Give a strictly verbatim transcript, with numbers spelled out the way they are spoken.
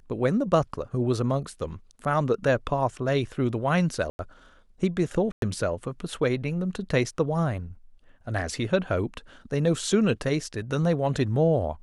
But when the butler, who was amongst them, found that their path lay through the wine-cellar, he bethought himself of persuading them to taste the wine. And as he had hoped, they no sooner tasted than they wanted more,